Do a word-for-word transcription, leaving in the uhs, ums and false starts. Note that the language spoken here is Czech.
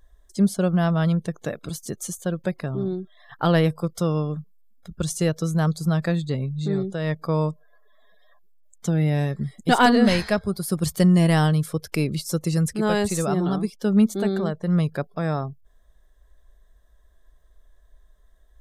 s tím srovnáváním, tak to je prostě cesta do pekel. Mm. Ale jako to, to prostě já to znám, to zná každý, že jo, mm. to je jako to je, no i v tom a... make-upu, to jsou prostě nereální fotky, víš co, ty ženský no, pak přijdou a mohla no. bych to mít mm. takhle, ten make-up a já